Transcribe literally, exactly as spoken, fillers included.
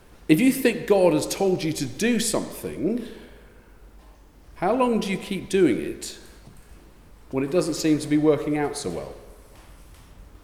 If you think God has told you to do something, how long do you keep doing it when it doesn't seem to be working out so well?